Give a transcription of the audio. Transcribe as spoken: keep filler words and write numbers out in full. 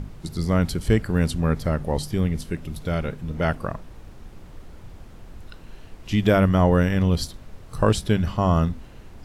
is designed to fake a ransomware attack while stealing its victim's data in the background. G-Data malware analyst Karsten Hahn